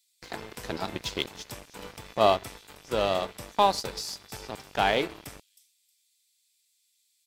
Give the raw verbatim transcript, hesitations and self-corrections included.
can, cannot be changed. But the process of guide